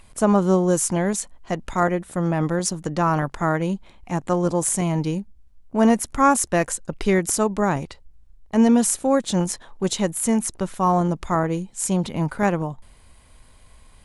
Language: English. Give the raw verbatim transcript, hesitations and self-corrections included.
Some of the listeners had parted from members of the Donner Party at the Little Sandy when its prospects appeared so bright, and the misfortunes which had since befallen the party seemed incredible.